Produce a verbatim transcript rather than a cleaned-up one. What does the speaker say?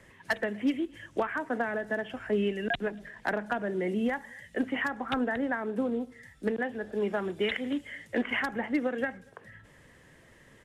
التنفيذي وحافظ على ترشحه للجنة الرقابة المالية. انسحاب محمد علي العمدوني من لجنة النظام الداخلي، انسحاب الحبيب الرجب